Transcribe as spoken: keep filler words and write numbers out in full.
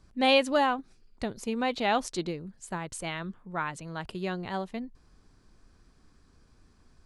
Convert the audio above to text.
May as well. Don't see much else to do, sighed Sam, rising like a young elephant.